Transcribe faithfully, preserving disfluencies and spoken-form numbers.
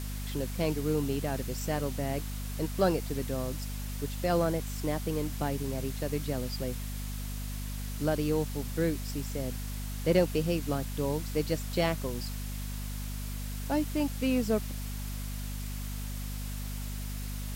of kangaroo meat out of his saddlebag and flung it to the dogs, which fell on it, snapping and biting at each other jealously. "Bloody awful brutes," he said. "They don't behave like dogs, they're just jackals." "I think these are